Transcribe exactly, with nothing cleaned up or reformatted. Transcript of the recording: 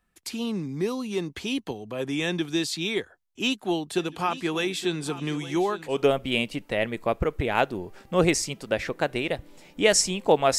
fifteen million people by the end of this year, equal to the populations of New York. Ou do ambiente térmico apropriado no recinto da chocadeira, e assim como as